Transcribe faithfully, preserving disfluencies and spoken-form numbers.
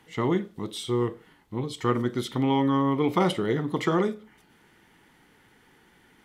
shall we? Let's, uh, well, let's try to make this come along a little faster, eh, Uncle Charlie?